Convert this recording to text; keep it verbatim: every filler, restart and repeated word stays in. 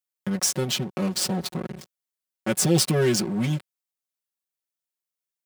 an extension of Soul Stories. At Soul Stories, we